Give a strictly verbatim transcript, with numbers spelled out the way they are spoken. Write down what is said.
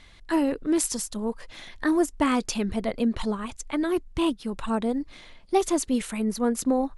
Oh, Mister Stork, I was bad-tempered and impolite, and I beg your pardon. Let us be friends once more.